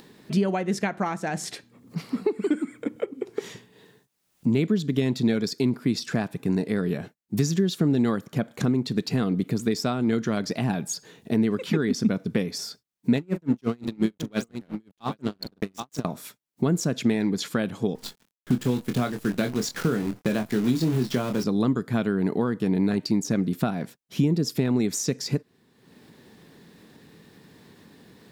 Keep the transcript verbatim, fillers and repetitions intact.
idea why this got processed. Neighbors began to notice increased traffic in the area. Visitors from the north kept coming to the town because they saw No Drugs ads, and they were curious about the base. Many of them joined and moved to Wesleyan and moved often onto the base itself. One such man was Fred Holt, who told photographer Douglas Curran that after losing his job as a lumber cutter in Oregon in nineteen seventy-five, he and his family of six hit